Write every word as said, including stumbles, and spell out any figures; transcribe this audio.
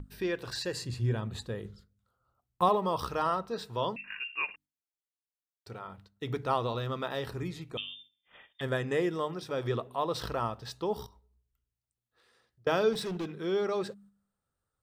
veertig sessies hieraan besteed. Allemaal gratis, want uiteraard, ik betaalde alleen maar mijn eigen risico. En wij Nederlanders, wij willen alles gratis, toch? Duizenden euro's